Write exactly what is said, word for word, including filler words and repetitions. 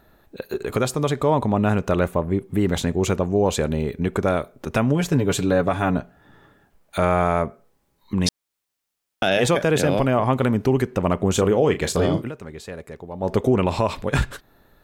kun tästä on tosi kauan, kun mä oon nähnyt tämän leffan viimeksi niin useita vuosia, niin nyt kun tämä, tämä muisti niin silleen vähän ää, niin esoteerisempana ja hankalimmin tulkittavana kuin se oli oikeastaan. Oli yllättävänkin selkeä kuva, mä aloin kuunnella hahmoja.